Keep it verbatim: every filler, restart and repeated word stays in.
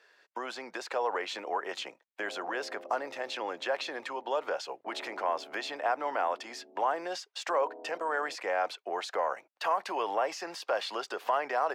bruising, discoloration, or itching. There's a risk of unintentional injection into a blood vessel, which can cause vision abnormalities, blindness, stroke, temporary scabs, or scarring. Talk to a licensed specialist to find out